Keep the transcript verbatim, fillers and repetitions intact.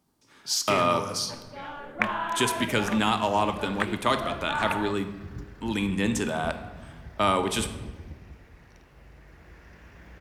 Scandalous. Uh, just because not a lot of them, like we talked about that, have really leaned into that, uh, which is